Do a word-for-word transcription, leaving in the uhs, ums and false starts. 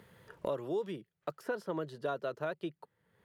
और वो भी अक्सर समझ जाता था कि